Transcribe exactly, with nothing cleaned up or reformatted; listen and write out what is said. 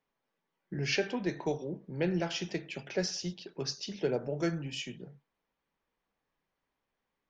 Le château des Corroux mêle l'architecture classique au style de la Bourgogne du Sud.